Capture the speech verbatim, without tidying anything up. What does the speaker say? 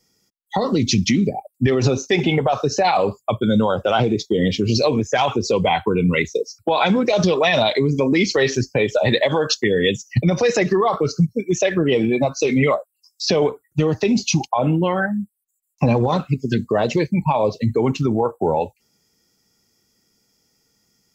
partly to do that. There was a thinking about the South up in the North that I had experienced, which is, oh, the South is so backward and racist. Well, I moved out to Atlanta. It was the least racist place I had ever experienced. And the place I grew up was completely segregated in upstate New York. So there were things to unlearn. And I want people to graduate from college and go into the work world